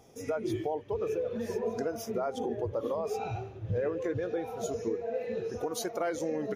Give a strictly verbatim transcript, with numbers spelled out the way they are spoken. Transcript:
Cidades de polo, todas elas, grandes cidades como Ponta Grossa, é o incremento da infraestrutura. E quando você traz um